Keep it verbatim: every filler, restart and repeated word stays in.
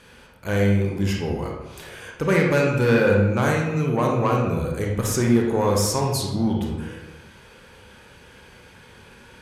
em Lisboa. Também a banda nove um um, em parceria com a Sounds Good,